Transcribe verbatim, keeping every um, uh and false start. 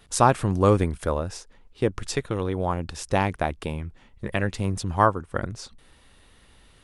Aside from loathing Phyllis, he had particularly wanted to stag that game and entertain some Harvard friends.